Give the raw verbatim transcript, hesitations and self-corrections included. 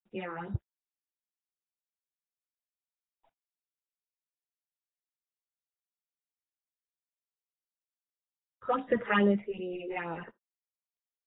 Yeah. Hospitality. Yeah.